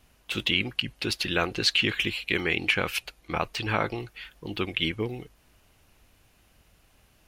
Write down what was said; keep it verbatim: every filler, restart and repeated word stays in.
Zudem gibt es die Landeskirchliche Gemeinschaft Martinhagen und Umgebung.